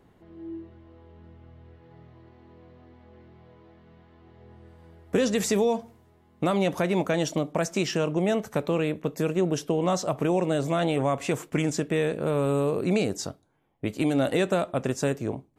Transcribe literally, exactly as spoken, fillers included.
Прежде всего, нам необходим, конечно, простейший аргумент, который подтвердил бы, что у нас априорное знание вообще в принципе э, имеется. Ведь именно это отрицает Юм.